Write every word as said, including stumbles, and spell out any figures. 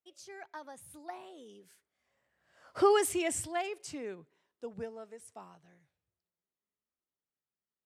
nature of a slave. Who is he a slave to? The will of his Father.